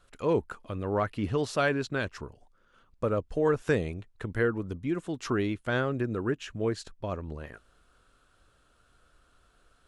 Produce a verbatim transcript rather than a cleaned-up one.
Oak on the rocky hillside is natural, but a poor thing compared with the beautiful tree found in the rich, moist bottomland.